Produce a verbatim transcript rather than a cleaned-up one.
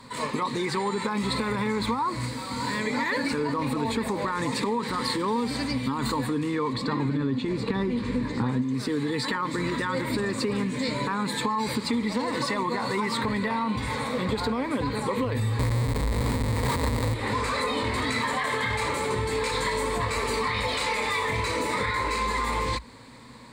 We've got these ordered then just over here as well. There we go. So we've gone for the truffle brownie torte, that's yours. And I've gone for the New York style vanilla cheesecake. Uh, and you can see with the discount brings it down to thirteen pounds twelve for two desserts. Yeah, we'll get these coming down in just a moment. Lovely.